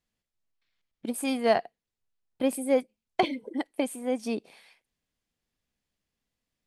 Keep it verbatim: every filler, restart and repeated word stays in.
Precisa, precisa, precisa de